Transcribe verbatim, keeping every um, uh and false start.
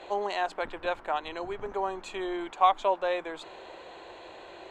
only aspect of DEF CON. You know, we've been going to talks all day. There's